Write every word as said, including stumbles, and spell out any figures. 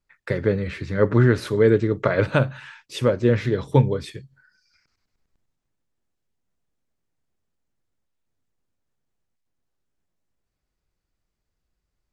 改变这个事情，而不是所谓的这个摆烂去把这件事给混过去。